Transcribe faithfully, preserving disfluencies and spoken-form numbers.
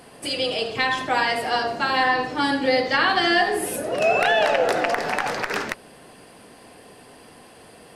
Receiving a cash prize of five hundred dollars.